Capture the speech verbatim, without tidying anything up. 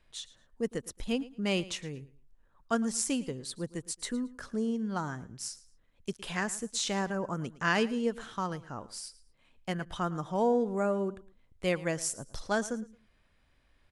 with its pink may tree, on the cedars with its two clean limes. It casts its shadow on the ivy of Holly House, and upon the whole road there rests a pleasant